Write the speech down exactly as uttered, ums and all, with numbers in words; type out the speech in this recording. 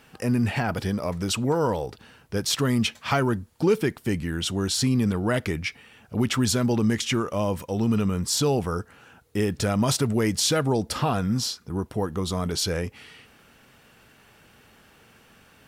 an inhabitant of this world, that strange hieroglyphic figures were seen in the wreckage, which resembled a mixture of aluminum and silver. It uh, must have weighed several tons, the report goes on to say.